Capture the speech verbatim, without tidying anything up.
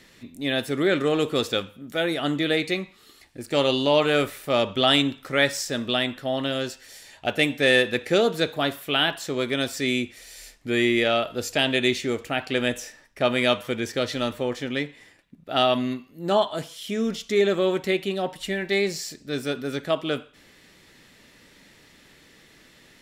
You know, it's a real roller coaster, very undulating. It's got a lot of uh, blind crests and blind corners. I think the, the curbs are quite flat, so we're going to see the, uh, the standard issue of track limit coming up for discussion, unfortunately. Um, not a huge deal of overtaking opportunities. There's a, there's a couple of